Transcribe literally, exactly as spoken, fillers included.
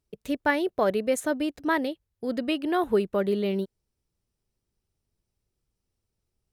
ଏଥିପାଇଁ ପରିବେଶବିତ୍‌ମାନେ ଉଦ୍‌ବିଗ୍ନ ହୋଇପଡ଼ିଲେଣି ।